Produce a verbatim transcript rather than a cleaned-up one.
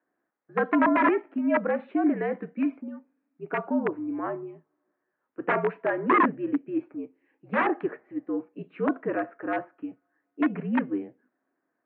Зато малолетки не обращали на эту песню никакого внимания, потому что они любили песни ярких цветов и четкой раскраски, игривые,